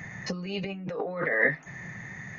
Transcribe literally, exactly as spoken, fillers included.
to leaving the Order.